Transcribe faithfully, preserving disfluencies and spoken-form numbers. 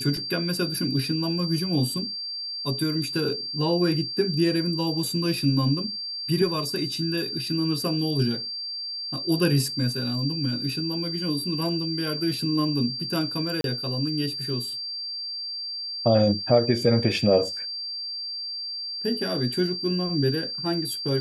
Çocukken mesela düşün, ışınlanma gücüm olsun. Atıyorum işte lavaboya gittim. Diğer evin lavabosunda ışınlandım. Biri varsa içinde ışınlanırsam ne olacak? Ha, o da risk mesela, anladın mı? Yani ışınlanma gücün olsun, random bir yerde ışınlandın. Bir tane kameraya yakalandın, geçmiş olsun. Aynen. Herkes senin peşinde artık. Peki abi, çocukluğundan beri hangi süper